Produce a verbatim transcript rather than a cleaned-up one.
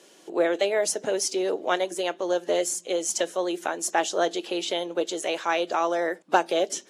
where they are supposed to. One example of this is to fully fund special education, which is a high dollar bucket.